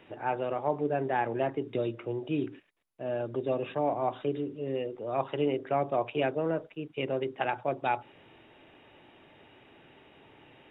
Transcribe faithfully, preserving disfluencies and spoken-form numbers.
هزارها بودن در ولایت دایکندی. گزارش ها آخر آخرین اطلاعات آکی از آن است که تعداد تلفات به